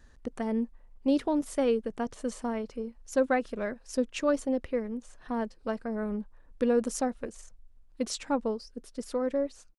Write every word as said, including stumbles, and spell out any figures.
But then, need one say that that society, so regular, so choice in appearance, had, like our own, below the surface, its troubles, its disorders?